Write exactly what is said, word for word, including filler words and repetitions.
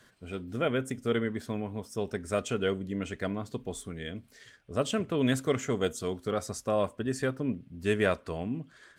že dve veci, ktorými by som možno chcel tak začať a uvidíme, že kam nás to posunie. Začnem tou neskoršou vecou, ktorá sa stala v päťdesiatom deviatom